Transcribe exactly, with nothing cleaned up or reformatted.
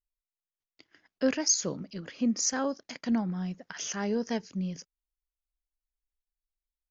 Y rheswm yw'r hinsawdd economaidd a llai o ddefnydd o ddata.